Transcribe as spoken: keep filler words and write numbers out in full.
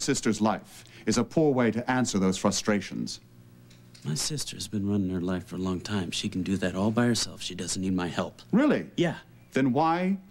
sister's life is a poor way to answer those frustrations. My sister's been running her life for a long time. She can do that all by herself. She doesn't need my help. Really? Yeah. Then why